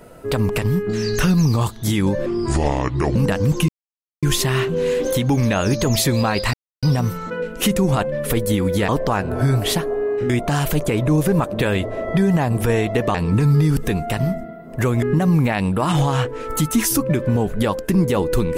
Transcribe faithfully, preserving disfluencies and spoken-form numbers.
trăm cánh, thơm ngọt dịu và đỏng đảnh kiêu sa, chỉ bung nở trong sương mai tháng năm. Khi thu hoạch phải dịu dàng bảo toàn hương sắc. Người ta phải chạy đua với mặt trời, đưa nàng về để bạn nâng niu từng cánh. Rồi năm ngàn đóa hoa chỉ chiết xuất được một giọt tinh dầu thuần